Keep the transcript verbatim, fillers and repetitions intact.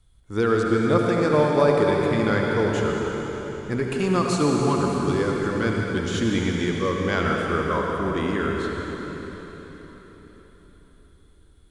There has been nothing at all like it in canine culture, and it came out so wonderfully after men had been shooting in the above manner for about forty years.